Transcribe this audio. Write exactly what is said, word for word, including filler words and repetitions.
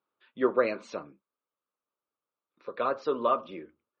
your ransom. For God so loved you